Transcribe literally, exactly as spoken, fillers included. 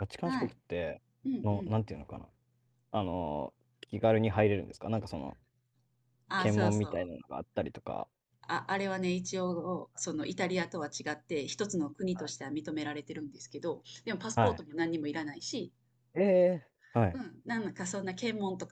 バチカン市国っはい。て、の、うんうん。なんていうのかな。あの、気軽に入れるんですか？なんかその、あ、検問みたいそうそう。なのがあったりとか。あ、あれはね、一応、そのイタリアとは違って、一つの国としては認められてるんですけど、でもパスポはい。ートも何にもいらないし、ええ、はい。うん、なんかそんな検問とか